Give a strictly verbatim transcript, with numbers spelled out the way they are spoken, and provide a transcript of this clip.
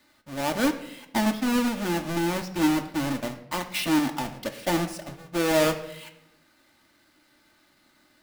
water. And here we have Mars being a planet of action, of defense, of war.